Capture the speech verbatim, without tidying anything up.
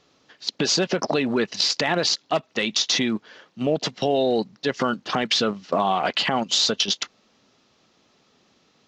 specifically with status updates to multiple different types of uh, accounts, such as